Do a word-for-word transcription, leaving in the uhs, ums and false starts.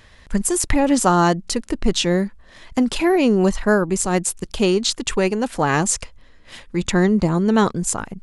Princess Parizade took the pitcher, and carrying with her besides the cage, the twig, and the flask, returned down the mountainside.